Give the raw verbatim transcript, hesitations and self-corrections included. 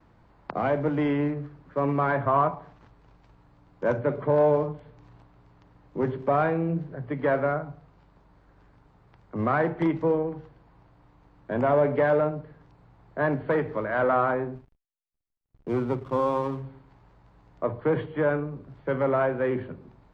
I believe from my heart that the cause which binds together my peoples and our gallant and faithful allies is the cause of Christian civilization.